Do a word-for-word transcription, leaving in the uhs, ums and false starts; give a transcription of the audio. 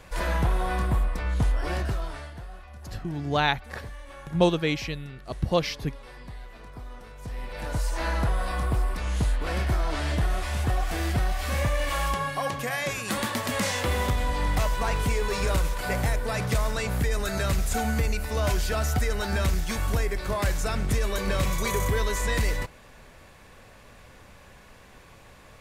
to lack motivation, a push to like y'all ain't feeling them. Too many flows, y'all stealing them. You play the cards, I'm dealing them. We the realest in it.